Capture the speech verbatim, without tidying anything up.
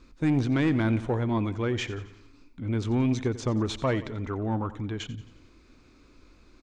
Things may mend for him on the glacier, and his wounds get some respite under warmer conditions.